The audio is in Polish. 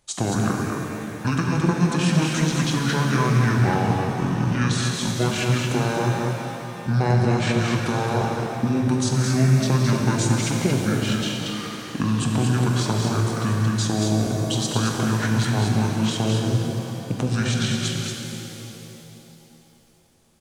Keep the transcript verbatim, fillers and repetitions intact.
Storia. No i tak naprawdę też siła przezwyciężania nie ma. Jest właśnie ta, ma właśnie ta uobecniająca nieobecność opowieść. Zupełnie tak samo jak wtedy, co zostaje pojawione z nazwy, są opowieści